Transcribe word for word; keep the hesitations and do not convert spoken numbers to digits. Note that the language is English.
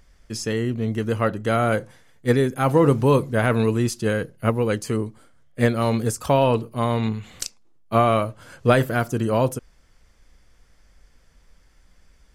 get saved and give their heart to God. It is. I wrote a book that I haven't released yet. I wrote like two, and um, it's called um, uh, Life After the Altar.